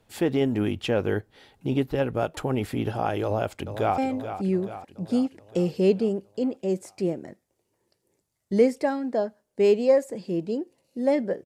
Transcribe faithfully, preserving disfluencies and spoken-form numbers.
fit into each other. And you get that about twenty feet high, you'll have to go. And you give a heading in H T M L. List down the various heading labels.